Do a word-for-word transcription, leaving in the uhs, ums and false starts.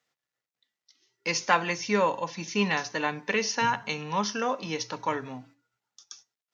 Estableció oficinas de la empresa en Oslo y Estocolmo.